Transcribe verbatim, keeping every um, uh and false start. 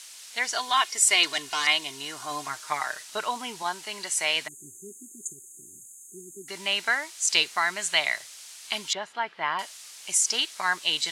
There's a lot to say when buying a new home or car, but only one thing to say that can keep you protected. You're a good neighbor, State Farm is there. And just like that, a State Farm agent